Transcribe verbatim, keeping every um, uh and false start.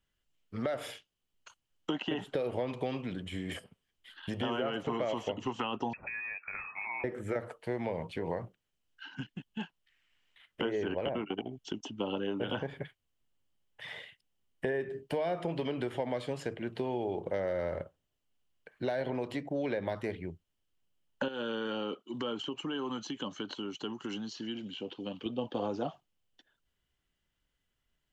Maf, Ok. faut que tu te rendes compte du, du Ah ouais, ouais, il désastre faut, faut, fa- parfois. il faut faire attention. Exactement, tu vois. Ouais, Et c'est rigolo, voilà. le- ce petit parallèle. Et toi, ton domaine de formation, c'est plutôt euh, l'aéronautique ou les matériaux? Euh, bah, surtout l'aéronautique, en fait. Je t'avoue que le génie civil, je me suis retrouvé un peu dedans par hasard.